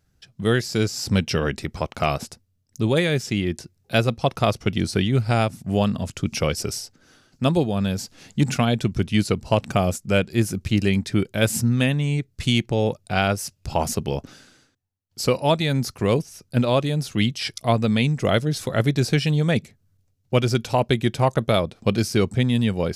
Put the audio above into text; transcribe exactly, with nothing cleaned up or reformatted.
versus majority podcast. The way I see it, as a podcast producer, you have one of two choices. Number one is you try to produce a podcast that is appealing to as many people as possible. So audience growth and audience reach are the main drivers for every decision you make. What is the topic you talk about? What is the opinion you voice?